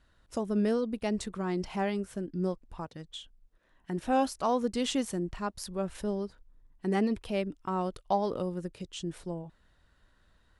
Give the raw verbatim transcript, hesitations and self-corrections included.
So the mill began to grind herrings and milk pottage. And first all the dishes and tubs were filled, and then it came out all over the kitchen floor.